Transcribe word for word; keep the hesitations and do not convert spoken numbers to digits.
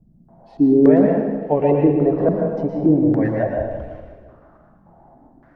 Zioen oraindik letra txiki nengoela.